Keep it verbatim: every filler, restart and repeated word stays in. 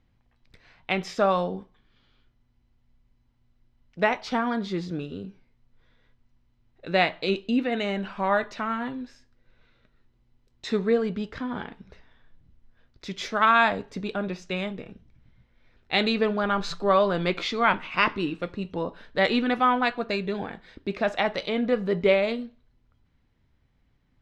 And so that challenges me that even in hard times, to really be kind, to try to be understanding. And even when I'm scrolling, make sure I'm happy for people, that even if I don't like what they're doing, because at the end of the day,